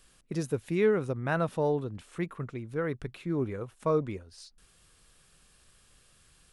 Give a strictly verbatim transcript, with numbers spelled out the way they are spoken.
It is the fear of the manifold and frequently very peculiar phobias.